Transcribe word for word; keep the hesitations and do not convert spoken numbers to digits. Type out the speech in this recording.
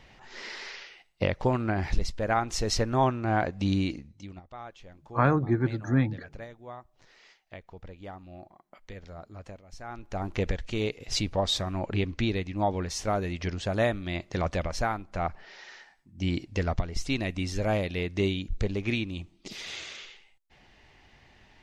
eh, con le speranze se non di, di una pace ancora, I'll ma give it a drink. Della tregua. Ecco, preghiamo per la Terra Santa, anche perché si possano riempire di nuovo le strade di Gerusalemme, della Terra Santa, di, della Palestina e di Israele, dei pellegrini.